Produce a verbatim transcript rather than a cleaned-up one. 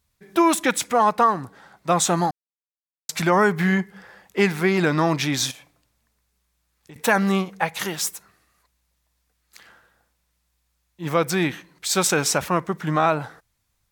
tout ce que tu peux entendre dans ce monde. Parce qu'il a un but, élever le nom de Jésus et t'amener à Christ. Il va dire, puis ça, ça, ça fait un peu plus mal,